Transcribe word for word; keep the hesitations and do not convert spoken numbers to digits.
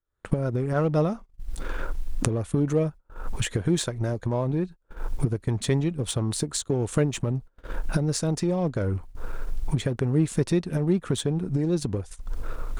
were the Arabella, the La Foudre, which Cahusac now commanded, with a contingent of some six score Frenchmen, and the Santiago, which had been refitted and rechristened the Elizabeth,